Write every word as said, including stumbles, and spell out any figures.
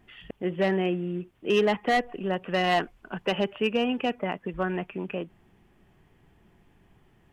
zenei életet, illetve a tehetségeinket, tehát hogy van nekünk egy